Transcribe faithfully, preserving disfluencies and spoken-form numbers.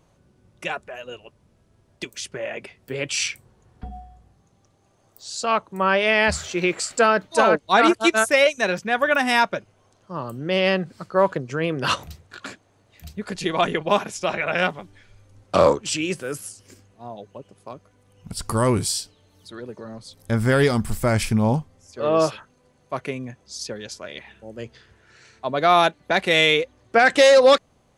Got that little douchebag, bitch. Suck my ass cheeks. Dun, dun, oh, why do you keep saying that? It's never gonna happen. Oh man, a girl can dream though. You can dream all you want. It's not gonna happen. Oh Jesus. Oh, what the fuck? That's gross. It's really gross. And very unprofessional. Seriously. Uh, fucking seriously. Oh my God, Becky. Becky, look.